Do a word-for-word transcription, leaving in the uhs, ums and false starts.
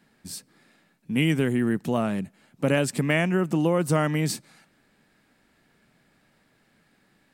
Neither, he replied, but as commander of the Lord's armies,